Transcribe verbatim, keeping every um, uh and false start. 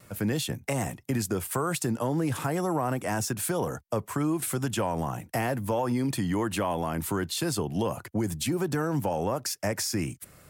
definition. And it is the first and only hyaluronic acid filler approved for the jawline. Add volume to your jawline for a chiseled look with Juvederm Volux X C.